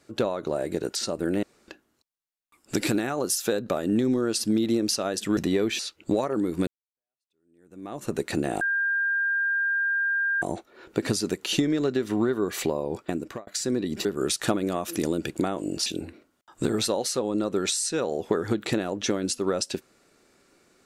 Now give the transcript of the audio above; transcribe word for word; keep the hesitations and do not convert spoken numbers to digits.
dogleg at its southern end. The canal is fed by numerous medium-sized rivers. The ocean's water movement near the mouth of the canal because of the cumulative river flow and the proximity to rivers coming off the Olympic Mountains. There is also another sill where Hood Canal joins the rest of